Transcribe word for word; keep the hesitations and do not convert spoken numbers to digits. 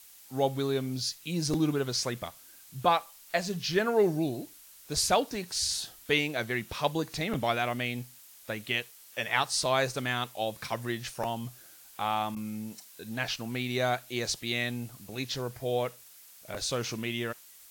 Rob Williams is a little bit of a sleeper. But as a general rule, the Celtics, being a very public team, and by that I mean they get an outsized amount of coverage from um, national media, E S P N, Bleacher Report, uh, social media.